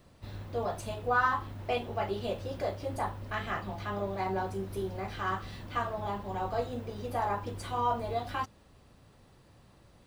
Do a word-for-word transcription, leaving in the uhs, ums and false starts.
ตรวจเช็คว่าเป็นอุบัติเหตุที่เกิดขึ้นจากอาหารของทางโรงแรมเราจริงๆนะคะทางโรงแรมของเราก็ยินดีที่จะรับผิดชอบในเรื่องค่า